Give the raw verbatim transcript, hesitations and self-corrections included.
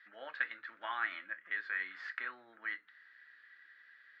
water into wine is a skill which